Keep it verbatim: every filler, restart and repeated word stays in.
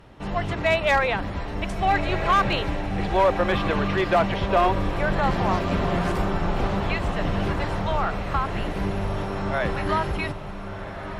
Fortune Bay area. Explorer, do you copy? Explorer, permission to retrieve Doctor Stone. Your go block. Houston, this is Explorer. Copy. All right. We've lost Houston.